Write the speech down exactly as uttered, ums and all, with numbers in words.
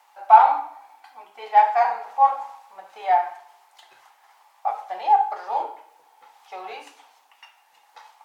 pão, meti já a carne de porco, meti a, a presunto, chouriço,